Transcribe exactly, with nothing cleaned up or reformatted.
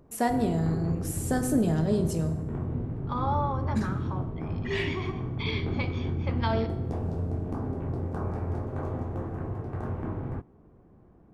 三年三四年了已经。哦，那蛮好的老